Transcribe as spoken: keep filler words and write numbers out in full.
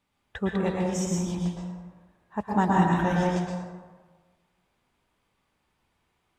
Tut er dies nicht, hat man ein Recht.